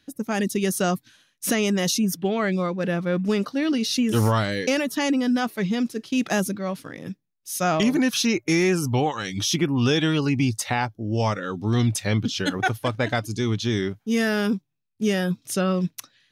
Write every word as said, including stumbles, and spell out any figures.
justifying it to yourself, saying that she's boring or whatever, when clearly she's right. entertaining enough for him to keep as a girlfriend. So even if she is boring, she could literally be tap water, room temperature. What the fuck that got to do with you? Yeah. Yeah. So